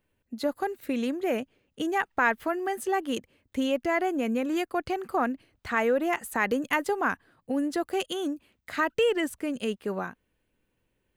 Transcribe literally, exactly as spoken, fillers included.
ᱡᱚᱠᱷᱚᱱ ᱯᱷᱤᱞᱤᱢ ᱨᱮ ᱤᱧᱟᱹᱜ ᱯᱟᱨᱯᱷᱚᱨᱢᱮᱱᱥ ᱞᱟᱹᱜᱤᱫ ᱛᱷᱤᱭᱮᱴᱟᱨ ᱨᱮ ᱧᱮᱧᱮᱞᱤᱭᱟᱹ ᱠᱚ ᱴᱷᱮᱱ ᱠᱷᱚᱱ ᱛᱷᱟᱭᱳ ᱨᱮᱭᱟᱜ ᱥᱟᱰᱮᱧ ᱟᱸᱡᱚᱢᱟ ᱩᱱ ᱡᱚᱠᱷᱮᱡ ᱤᱧ ᱠᱷᱟᱹᱴᱤ ᱨᱟᱹᱥᱠᱟᱹᱧ ᱟᱹᱭᱠᱟᱹᱣᱟ ᱾